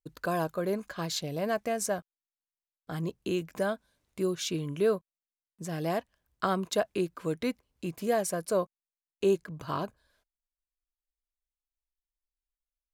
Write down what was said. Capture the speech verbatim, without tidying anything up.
भुतकाळाकडेन खाशेलें नातें आसा, आनी एकदां त्यो शेणल्यो जाल्यार आमच्या एकवटीत इतिहासाचो एक भाग